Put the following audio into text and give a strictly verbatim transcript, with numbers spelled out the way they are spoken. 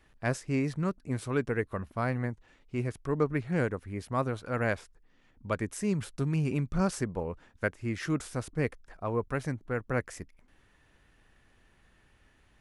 As he is not in solitary confinement, he has probably heard of his mother's arrest, but it seems to me impossible that he should suspect our present perplexity.